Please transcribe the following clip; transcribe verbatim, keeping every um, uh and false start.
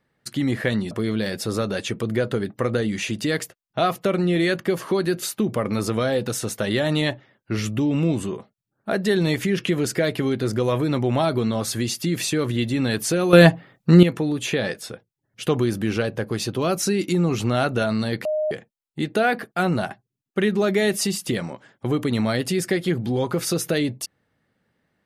механизм появляется задача подготовить продающий текст, автор нередко входит в ступор, называя это состояние «жду музу». Отдельные фишки выскакивают из головы на бумагу, но свести все в единое целое не получается. Чтобы избежать такой ситуации, и нужна данная книга. Итак, она предлагает систему. Вы понимаете, из каких блоков состоит